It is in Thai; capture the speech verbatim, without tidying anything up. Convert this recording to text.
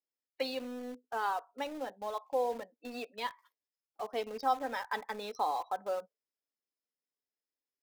ธีม เอ่อ แม่งเหมือนโมร็อกโก เหมือนอียิปต์ เงี้ย โอเค มึงชอบใช่ไหม? อัน อันนี้ขอคอนเฟิร์ม